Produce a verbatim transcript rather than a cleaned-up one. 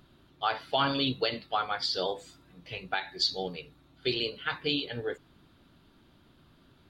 I finally went by myself and came back this morning, feeling happy and refreshed.